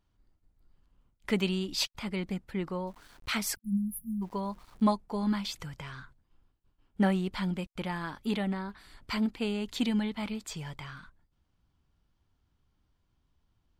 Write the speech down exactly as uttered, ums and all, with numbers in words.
그들이 식탁을 베풀고 파수꾼을 세우고 먹고 마시도다. 너희 방백들아 일어나 방패에 기름을 바를지어다.